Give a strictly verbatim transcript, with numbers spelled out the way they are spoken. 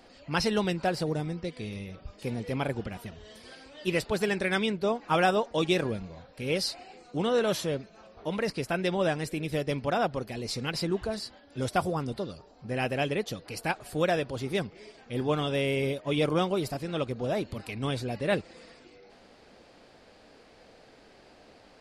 Más en lo mental seguramente que, que en el tema recuperación. Y después del entrenamiento ha hablado Oyer Ruengo, que es uno de los eh, hombres que están de moda en este inicio de temporada, porque al lesionarse Lucas lo está jugando todo, de lateral derecho, que está fuera de posición. El bueno de Oyer Ruengo y está haciendo lo que pueda ahí, porque no es lateral.